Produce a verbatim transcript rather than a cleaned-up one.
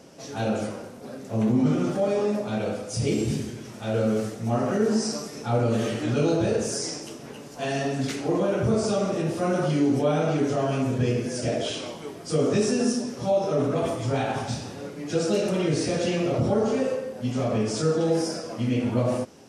out of aluminum foil, out of tape, out of markers, out of little bits, and we're going to put some in front of you while you're drawing the big sketch. So this is called a rough draft. Just like when you're sketching a portrait, you draw big circles, you make rough